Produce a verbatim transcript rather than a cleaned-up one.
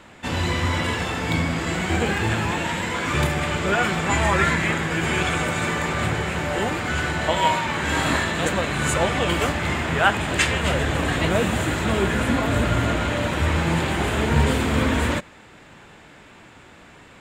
Sauber, oder? Ja, das ist ja, das ist neu.